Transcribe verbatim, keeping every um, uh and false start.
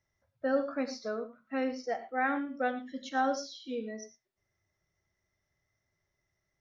Bill Kristol proposed that Brown run for Charles Schumer's